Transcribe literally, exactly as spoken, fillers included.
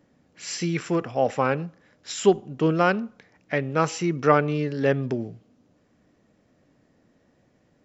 seafood Hor Fun, Soup Tulang and Nasi Briyani Lembu